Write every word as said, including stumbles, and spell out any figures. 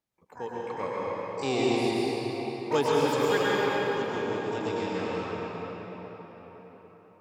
quote unquote, is was was critical of people living in, um